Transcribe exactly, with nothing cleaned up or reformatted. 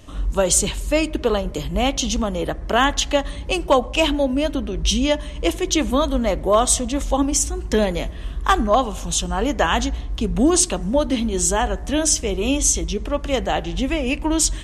Vai ser feito pela internet de maneira prática, em qualquer momento do dia, efetivando o negócio de forma instantânea. A nova funcionalidade, que busca modernizar a transferência de propriedade de veículos,